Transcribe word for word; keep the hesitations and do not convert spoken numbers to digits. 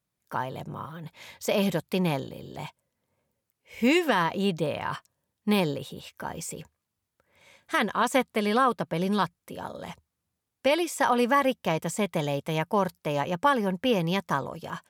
seikkailemaan. Se ehdotti Nellille. Hyvä idea, Nelli hihkaisi. Hän asetteli lautapelin lattialle. Pelissä oli värikkäitä seteleitä ja kortteja ja paljon pieniä taloja.